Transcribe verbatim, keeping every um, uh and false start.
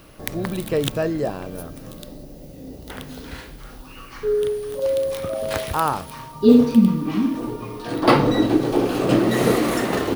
Repubblica Italiana. A.